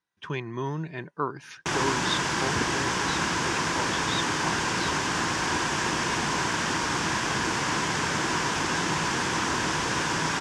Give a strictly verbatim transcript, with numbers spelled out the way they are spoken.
Between Moon and Earth goes both ways, which causes surprise.